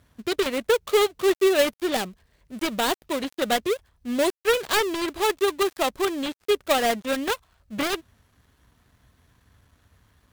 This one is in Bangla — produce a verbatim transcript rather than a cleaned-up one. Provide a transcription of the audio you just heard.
জানতে পেরে তো খুব খুশি হয়েছিলাম যে বাস পরিষেবাটি মসৃণ আর নির্ভরযোগ্য সফর নিশ্চিত করার জন্য ব্রেক